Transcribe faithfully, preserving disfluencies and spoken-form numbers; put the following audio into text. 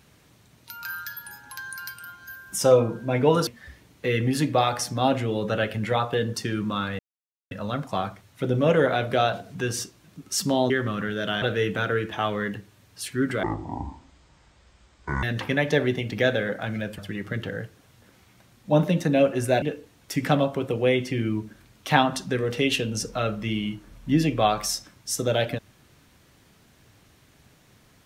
So my goal is a music box module that I can drop into my alarm clock. For the motor, I've got this small gear motor that I have a battery-powered screwdriver. And to connect everything together, I'm going to three D printer. One thing to note is that to come up with a way to count the rotations of the music box so that I can